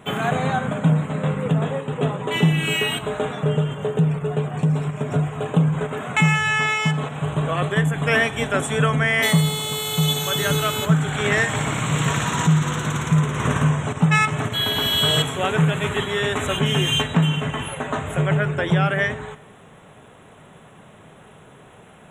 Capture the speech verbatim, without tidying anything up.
तो आप देख सकते हैं कि तस्वीरों में पद यात्रा पहुंच चुकी है और स्वागत करने के लिए सभी संगठन तैयार है।